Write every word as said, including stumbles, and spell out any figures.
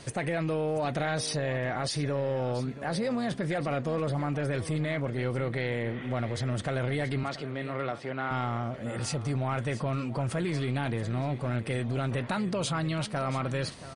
Está quedando atrás, eh, ha sido ha sido muy especial para todos los amantes del cine, porque yo creo que, bueno, pues en Euskal Herria quien más quien menos relaciona el séptimo arte con, con Félix Linares, ¿no? Con el que durante tantos años cada martes